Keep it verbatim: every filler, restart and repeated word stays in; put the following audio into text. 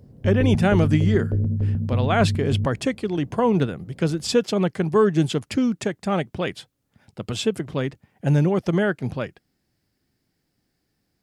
at any time of the year, but Alaska is particularly prone to them because it sits on the convergence of two tectonic plates, the Pacific Plate and the North American Plate.